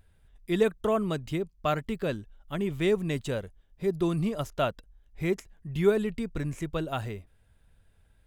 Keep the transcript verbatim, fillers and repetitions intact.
इलेक्ट्रॉनमध्ये particle आणि wave nature हे दोन्ही असतात हेच ड्युॲलिटी प्रिन्सिपल आहे.